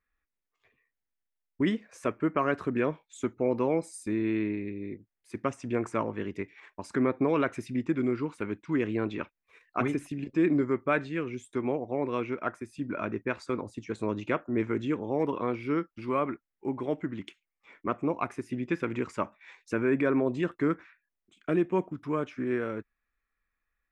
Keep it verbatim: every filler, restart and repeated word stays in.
Oui, ça peut paraître bien. Cependant, c'est c'est pas si bien que ça en vérité. Parce que maintenant, l'accessibilité de nos jours, ça veut tout et rien dire. Oui, Accessibilité ne veut pas dire justement rendre un jeu accessible à des personnes en situation de handicap, mais veut dire rendre un jeu jouable au grand public. Maintenant, accessibilité, ça veut dire ça. Ça veut également dire que à l'époque où toi, tu es, euh,